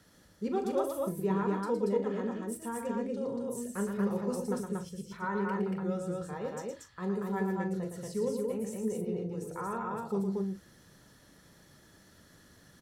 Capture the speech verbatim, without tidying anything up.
Lieber Thorsten, wir haben turbulente Handelstage hinter uns. Anfang August macht sich die Panik an den Börsen breit. Angefangen mit Rezessionsängsten in den U S A aufgrund